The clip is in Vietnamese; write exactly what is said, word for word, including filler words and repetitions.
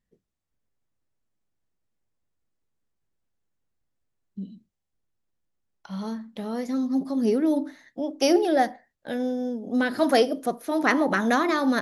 Ờ, trời ơi, không không không hiểu luôn. Kiểu như là ừm, mà không phải không phải một bạn đó đâu, mà